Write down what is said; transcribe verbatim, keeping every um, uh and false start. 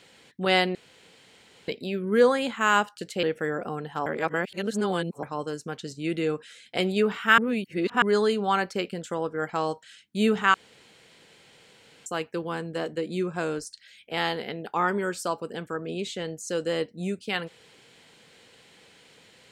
when you really have to take it for your own health. There's no one for health as much as you do. And you have you really want to take control of your health. You have like the one that, that you host and, and arm yourself with information so that you can